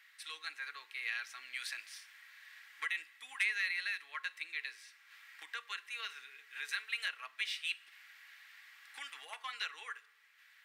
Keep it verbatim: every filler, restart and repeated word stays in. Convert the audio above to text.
slogans. I said, okay, yaar, some nuisance. But in two days, I realized what a thing it is. Puttaparthi was resembling a rubbish heap. Couldn't walk on the road.